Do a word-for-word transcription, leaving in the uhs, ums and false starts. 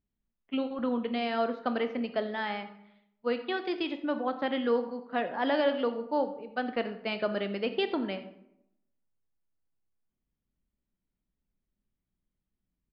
Clue ढूंढने हैं और उस कमरे से निकलना है। वो एक नहीं होती थी जिसमें बहुत सारे लोग अलग अलग लोगों को बंद कर देते हैं कमरे में, देखिए तुमने?